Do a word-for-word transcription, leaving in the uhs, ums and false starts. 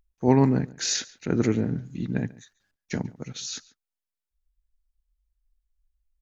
polo necks rather than V-neck jumpers.